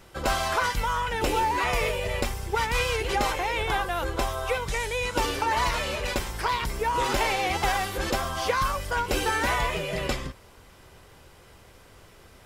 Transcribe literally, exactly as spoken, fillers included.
Come on and wave, wave your hand. You can even clap, clap your hands. Show some sign.